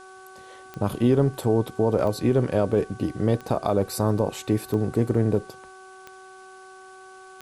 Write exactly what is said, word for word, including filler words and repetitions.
Nach ihrem Tod wurde aus ihrem Erbe die Meta-Alexander-Stiftung gegründet.